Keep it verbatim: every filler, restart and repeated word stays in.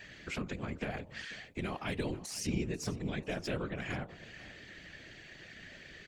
or something like that. You know, I don't see that something like that's ever going to happen.